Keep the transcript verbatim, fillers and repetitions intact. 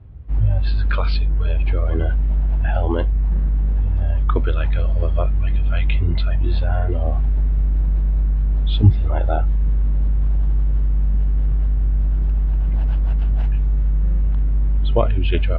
Yeah, this is a classic way of drawing a, a helmet. Uh, it could be like a like a Viking type design or something like that. It's what I usually draw.